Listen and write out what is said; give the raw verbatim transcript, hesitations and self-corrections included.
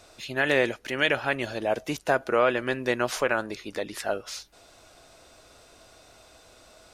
Los originales de los primeros años del artista probablemente no fueron digitalizados.